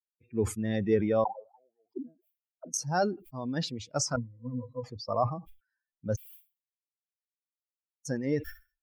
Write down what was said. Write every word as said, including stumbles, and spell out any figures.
له في نادي رياضة أسهل. هو ماشي مش أسهل من الخوفي بصراحة، بس سنة